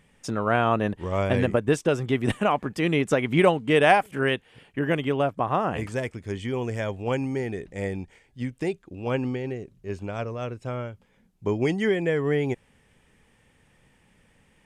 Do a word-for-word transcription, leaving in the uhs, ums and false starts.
around and, right. and then, but this doesn't give you that opportunity. It's like if you don't get after it, you're going to get left behind. Exactly, because you only have one minute, and you think one minute is not a lot of time, but when you're in that ring